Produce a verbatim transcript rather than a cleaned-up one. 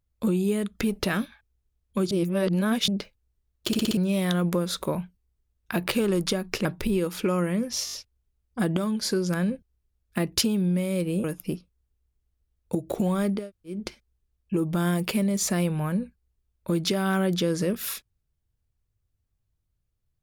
Oyet Peter Nash ki Nyera Bosco, Akelo Jack Apio Florence, Adong Susan, Atim Mary, Okwa David, Lubanga Kenneth Simon, Ojara Joseph,